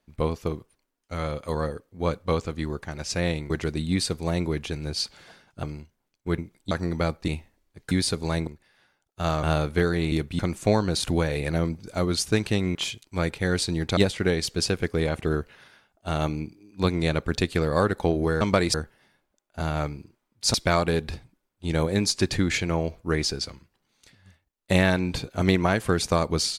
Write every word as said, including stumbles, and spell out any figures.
both of, uh, or what both of you were kind of saying, which are the use of language in this, um, when talking about the use of language, uh, a very conformist way. And I'm, I was thinking, like Harrison, you're talking yesterday specifically after um, looking at a particular article where somebody um, spouted, you know, institutional racism. And I mean, my first thought was